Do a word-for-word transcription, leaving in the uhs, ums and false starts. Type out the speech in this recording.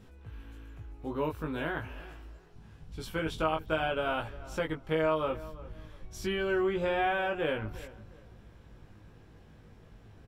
we'll go from there. Just finished off that uh, second pail of sealer we had, and